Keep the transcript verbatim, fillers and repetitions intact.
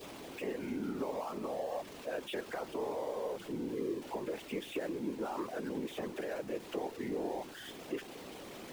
che lo hanno eh, cercato di convertirsi all'Islam. Lui sempre ha detto io